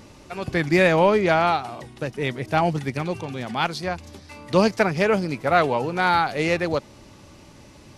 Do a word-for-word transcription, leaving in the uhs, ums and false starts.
El día de hoy ya eh, estábamos platicando con doña Marcia, dos extranjeros en Nicaragua, una ella es de Guatemala.